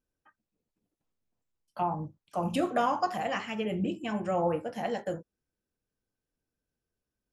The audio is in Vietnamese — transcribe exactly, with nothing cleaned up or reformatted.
còn còn trước đó có thể là hai gia đình biết nhau rồi, có thể là từ